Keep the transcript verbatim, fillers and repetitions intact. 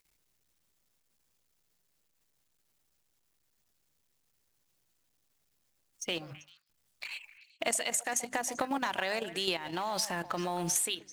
Sí, es, es casi, casi como una rebeldía, ¿no? O sea, como un sí.